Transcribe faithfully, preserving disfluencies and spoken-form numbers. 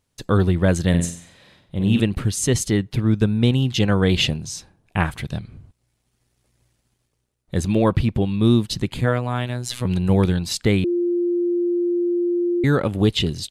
early residents and even persisted through the many generations after them. As more people moved to the Carolinas from the northern states, fear of witches